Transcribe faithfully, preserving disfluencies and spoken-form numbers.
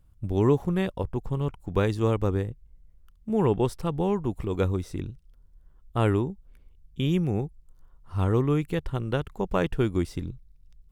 বৰষুণে অটোখনত কোবাই যোৱাৰ বাবে মোৰ অৱস্থা বৰ দুখলগা হৈছিল আৰু ই মোক হাড়লৈকে ঠাণ্ডাত কঁপাই থৈ গৈছিল।